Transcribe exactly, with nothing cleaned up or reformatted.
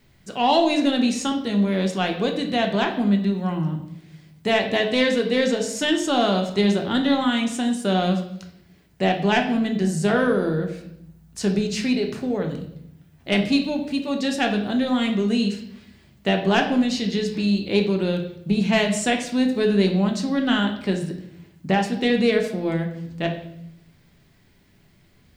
It's always going to be something where it's like, what did that black woman do wrong? That that there's a there's a sense of, there's an underlying sense of that black women deserve to be treated poorly. And people people just have an underlying belief that black women should just be able to be had sex with whether they want to or not, because that's what they're there for. That